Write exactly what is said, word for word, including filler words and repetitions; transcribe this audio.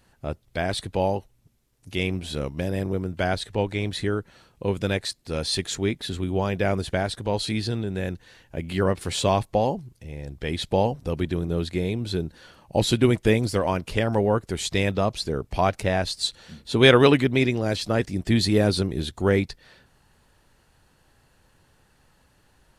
uh, basketball games, uh, men and women basketball games here over the next uh, six weeks as we wind down this basketball season and then uh, gear up for softball and baseball. They'll be doing those games and also doing things. They're on-camera work, they're stand-ups, they're podcasts. So we had a really good meeting last night. The enthusiasm is great.